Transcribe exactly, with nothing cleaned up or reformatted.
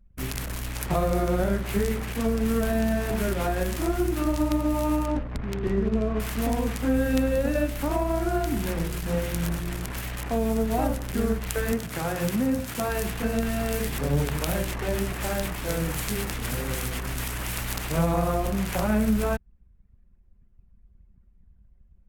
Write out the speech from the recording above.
Partridge forever I will know. Little snowflake for a missing. Oh, what you think I miss myself. Oh, my face I shall keep. Sometimes I